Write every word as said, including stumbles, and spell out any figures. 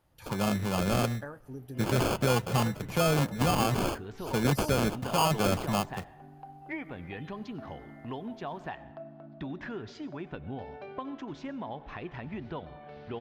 此人此人只是对抗真呀，此是他的吗？日本原装进口龙角散，独特细微粉末，帮助纤毛排弹运动。